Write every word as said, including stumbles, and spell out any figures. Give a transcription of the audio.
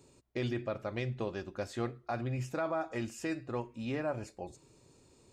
El Departamento de Educación administraba el centro y era responsable